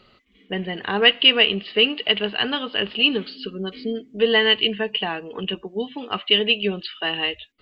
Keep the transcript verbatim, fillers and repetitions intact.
Wenn sein Arbeitgeber ihn zwingt, etwas anderes als Linux zu benutzen, will Lennart ihn verklagen, unter Berufung auf die Religionsfreiheit.